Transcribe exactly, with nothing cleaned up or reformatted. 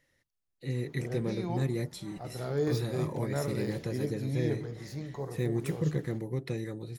Eh, el tema de los creativo mariachis, a o través sea, de o de ponerle serenatas allá, eso se el ve, veinticinco se ve mucho porque acá en Refugios Bogotá, digamos,